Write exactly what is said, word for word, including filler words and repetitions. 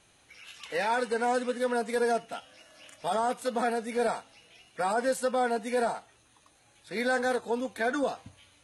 එයාට ජනාධිපතිකම නැති කරගත්තා. පළාත් සභා නැති කරා. ප්‍රාදේශ සභා නැති කරා. ශ්‍රී ලංකාවේ කොඳු කැඩුවා.